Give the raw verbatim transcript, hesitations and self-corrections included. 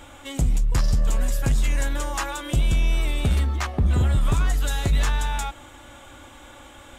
Don't expect you to know what I mean.